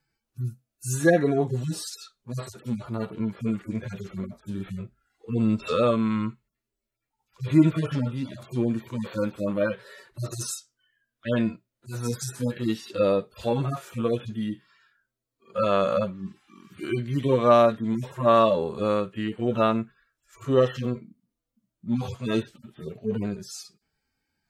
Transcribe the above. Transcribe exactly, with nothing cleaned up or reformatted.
sehr genau gewusst, was es zu machen hat, um einen vernünftigen Title zu liefern. Und ähm, auf jeden Fall schon die Aktion, die Fans waren, weil das ist ein, das ist wirklich äh, traumhaft für Leute, die äh, Ghidorah, die Mothra, äh, die Rodan früher schon mochten. Rodan ist